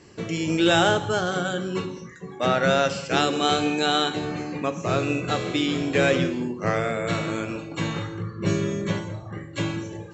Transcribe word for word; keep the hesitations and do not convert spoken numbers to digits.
Ding laban para sa mga mapang-aping dayuhan.